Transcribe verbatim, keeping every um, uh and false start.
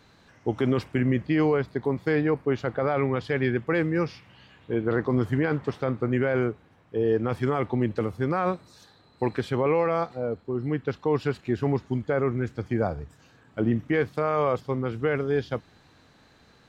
o que nos permitiu a este concello pois acadar unha serie de premios, de reconocimientos, tanto a nivel nacional como internacional, porque se valora pois moitas cousas que somos punteros nesta cidade. A limpieza, as zonas verdes, a